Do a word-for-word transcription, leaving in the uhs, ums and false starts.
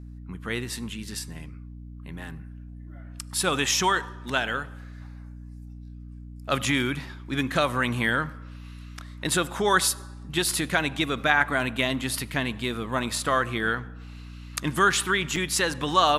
And we pray this in Jesus' name. Amen. So this short letter of Jude we've been covering here. And so, of course, just to kind of give a background again, just to kind of give a running start here. In verse three, Jude says, "Beloved,